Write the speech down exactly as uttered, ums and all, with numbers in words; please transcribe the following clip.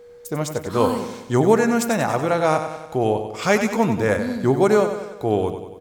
してましたけど、はい、汚れの下に油がこう入り込んで、うん、汚れをこう